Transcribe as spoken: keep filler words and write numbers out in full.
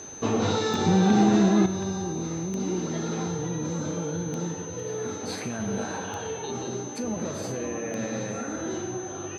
Sekian, terima kasih.